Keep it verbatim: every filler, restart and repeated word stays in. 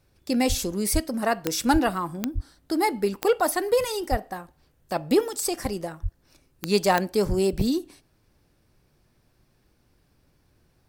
कि मैं शुरू से तुम्हारा दुश्मन रहा हूँ, तुम्हें बिल्कुल पसंद भी नहीं करता, तब भी मुझसे खरीदा। ये जानते हुए भी